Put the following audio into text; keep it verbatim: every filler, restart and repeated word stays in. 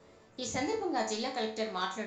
ఈ సందర్భంగా జిల్లా కలెక్టర్ మాట్లాడుతూ